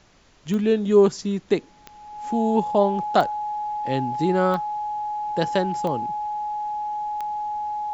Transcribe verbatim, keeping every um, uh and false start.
Julian Yeo See Teck Foo Hong Tatt and Zena Tessensohn